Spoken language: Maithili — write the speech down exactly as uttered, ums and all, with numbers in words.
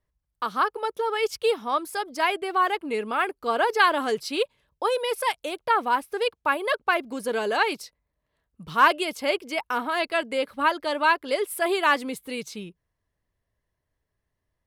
अहाँक मतलब अछि कि हमसभ जाहि देवारक निर्माण करय जा रहल छी ओहिमेसँ एकटा वास्तविक पानिक पाइप गुजरल अछि? भाग्य छैक जे अहाँ एकर देखभाल करबाक लेल सही राजमिस्त्री छी।